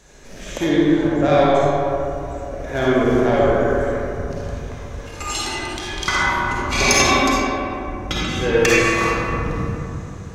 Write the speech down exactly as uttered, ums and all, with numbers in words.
Two, about a pound of powder. Six.